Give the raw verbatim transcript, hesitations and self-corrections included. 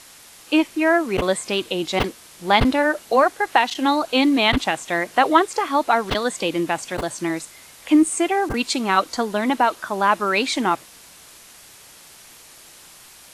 If you're a real estate agent, lender, or professional in Manchester that wants to help our real estate investor listeners, consider reaching out to learn about collaboration opportunities.